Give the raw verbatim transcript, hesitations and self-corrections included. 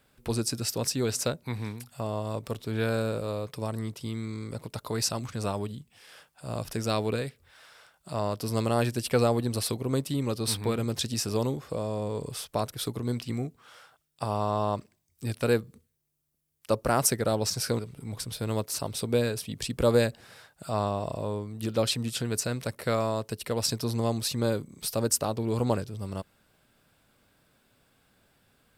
pozici testovacího jezdce, mm-hmm. uh, protože uh, tovární tým jako takový sám už nezávodí uh, v těch závodech. Uh, to znamená, že teďka závodím za soukromý tým, letos mm-hmm. pojedeme třetí sezonu uh, zpátky v soukromém týmu a je tady ta práce, která vlastně jsem, mohl jsem se věnovat sám sobě, svý přípravě a dalším dílčím věcem, tak uh, teďka vlastně to znova musíme stavět s tátou dohromady, to znamená